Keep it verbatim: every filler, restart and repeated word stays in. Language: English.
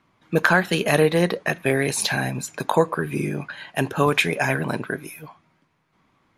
McCarthy edited, at various times, the "Cork Review" and "Poetry Ireland Review".